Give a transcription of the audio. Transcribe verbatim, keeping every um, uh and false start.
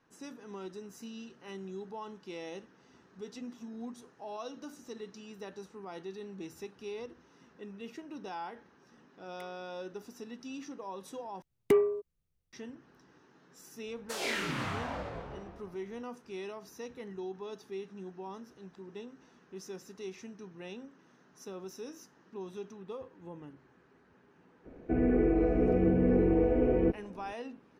emergency and newborn care, which includes all the facilities that is provided in basic care. In addition to that, uh, the facility should also offer safe breastfeeding and provision of care of sick and low birth weight newborns, including resuscitation, to bring services closer to the woman. And while